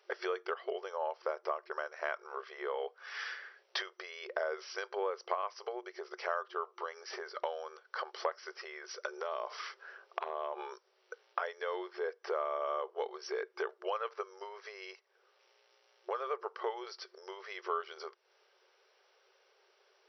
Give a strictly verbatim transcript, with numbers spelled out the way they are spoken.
I feel like they're holding off that Doctor Manhattan reveal to be as simple as possible because the character brings his own complexities enough. Um, I know that, uh, what was it? That one of the movie, one of the proposed movie versions of